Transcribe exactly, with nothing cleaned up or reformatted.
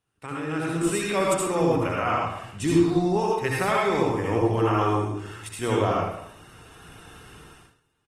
種なしのスイカを作ろう思ったら、受粉を手作業で行う必要がある。